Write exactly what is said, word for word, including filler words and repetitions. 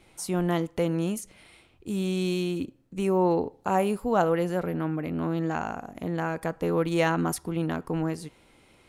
al tenis y digo, hay jugadores de renombre, ¿no? En la, en la categoría masculina como es